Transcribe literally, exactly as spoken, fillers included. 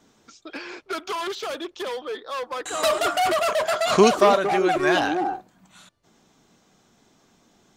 The door's trying to kill me. Oh my god. Who thought of doing that?